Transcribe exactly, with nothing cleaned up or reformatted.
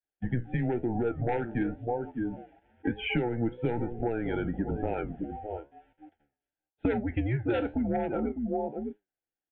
You can see where the red mark is. Mark is. It's showing which zone is playing at any given time. So we can use that if we want.